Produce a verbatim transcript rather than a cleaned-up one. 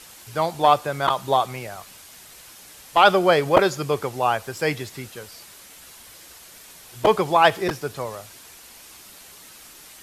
Don't blot them out, blot me out. By the way, what is the book of life? The sages teach us. The book of life is the Torah.